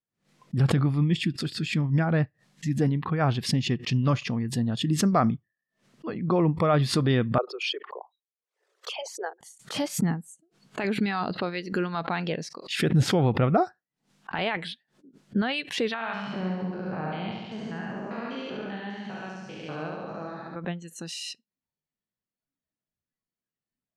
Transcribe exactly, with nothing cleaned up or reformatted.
Dlatego wymyślił coś, co się w miarę z jedzeniem kojarzy, w sensie czynnością jedzenia, czyli zębami. No i Gollum poradził sobie bardzo szybko. Chestnuts. Chestnuts. Tak brzmiała odpowiedź Golluma po angielsku. Świetne słowo, prawda? A jakże? No i przyjrzałam się dokładnie. Chyba będzie coś...